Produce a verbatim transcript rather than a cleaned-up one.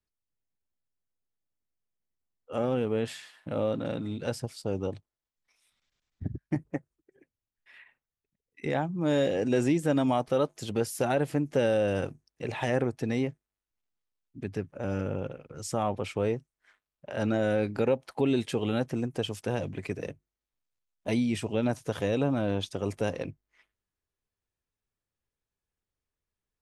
اه يا باشا. اه انا للاسف صيدله. يا عم لذيذ، انا ما اعترضتش، بس عارف انت الحياه الروتينيه بتبقى صعبه شويه. انا جربت كل الشغلانات اللي انت شفتها قبل كده يعني، اي شغلانه تتخيلها انا اشتغلتها يعني.